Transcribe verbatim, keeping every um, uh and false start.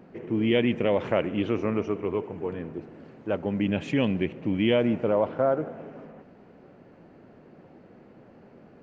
Estudiar y trabajar, y esos son los otros dos componentes. La combinación de estudiar y trabajar